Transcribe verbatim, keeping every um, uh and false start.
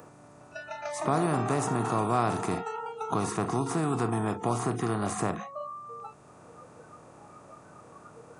Spaljujem pesme kao varke, koje svetlucaju da bi me posvetile na sebe.